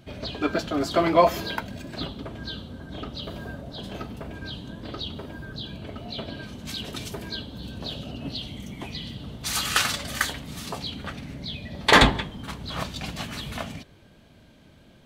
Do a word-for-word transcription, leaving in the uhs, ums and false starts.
The piston is coming off.